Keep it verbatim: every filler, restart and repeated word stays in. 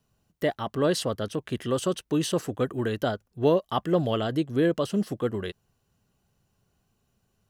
ते आपलोय स्वताचो कितलोसोच पयसो फुकट उडयतात व आपलो मोलादीक वेळपासून फुकट उडयतात.